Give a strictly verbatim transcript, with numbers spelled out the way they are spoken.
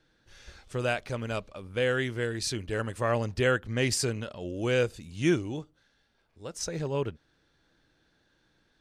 for that coming up very, very soon. Darren McFarland, Derek Mason with you. Let's say hello to